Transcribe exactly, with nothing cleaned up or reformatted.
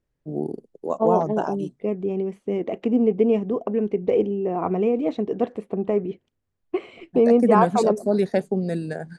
و- اه واقعد اه بقى اه عليه. بجد يعني، بس اتأكدي من الدنيا هدوء قبل ما تبدأي العملية دي عشان تقدري تستمتعي بيها. لان انت هتاكد ان عارفة مفيش لما، اطفال يخافوا من ال...